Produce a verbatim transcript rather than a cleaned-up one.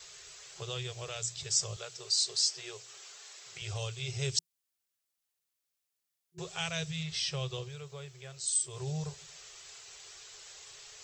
خدایا ما را از کسالت و سستی و بیحالی حفظ. تو عربی شادابی رو گاهی میگن سرور،